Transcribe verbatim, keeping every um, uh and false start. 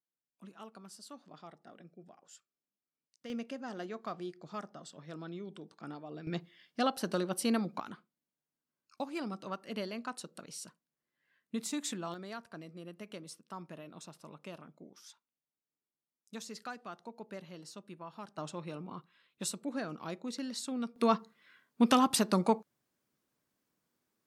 Oli alkamassa sohvahartauden kuvaus. Teimme keväällä joka viikko hartausohjelman YouTube-kanavallemme ja lapset olivat siinä mukana. Ohjelmat ovat edelleen katsottavissa. Nyt syksyllä olemme jatkaneet niiden tekemistä Tampereen osastolla kerran kuussa. Jos siis kaipaat koko perheelle sopivaa hartausohjelmaa, jossa puhe on aikuisille suunnattua, mutta lapset on koko